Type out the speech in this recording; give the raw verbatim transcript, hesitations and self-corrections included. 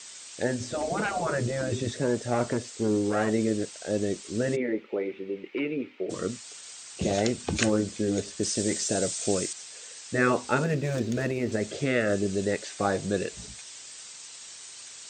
And so what I want to do is just kind of talk us through writing an, a linear equation in any form, okay, going through a specific set of points. Now, I'm going to do as many as I can in the next five minutes.